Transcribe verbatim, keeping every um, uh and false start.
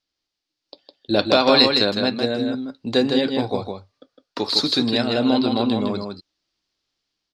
La parole est à Madame Danielle Auroi, pour soutenir l'amendement numéro dix.